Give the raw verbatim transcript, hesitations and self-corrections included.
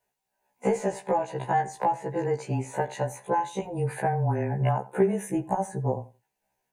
This has brought advanced possibilities such as flashing new firmware not previously possible.